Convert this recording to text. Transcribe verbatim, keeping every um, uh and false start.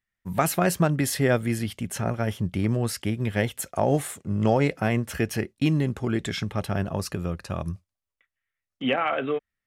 Was weiß man bisher, wie sich die zahlreichen Demos gegen rechts auf Neueintritte in den politischen Parteien ausgewirkt haben? Ja, also